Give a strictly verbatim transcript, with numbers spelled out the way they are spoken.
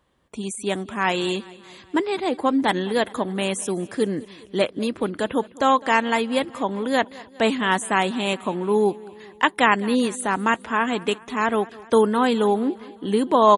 ที่เสี่ยงภัยมันเฮ็ดให้ความดันเลือดของแม่สูงขึ้นและมีผลกระทบต่อการไหลเวียนของเลือดไปหาสายแห่ของลูกอาการนี้สามารถพาให้เด็กทารกโตน้อยลงหรือบ่